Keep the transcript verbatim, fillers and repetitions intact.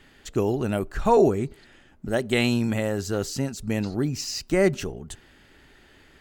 School in Ocoee. That game has uh, since been rescheduled.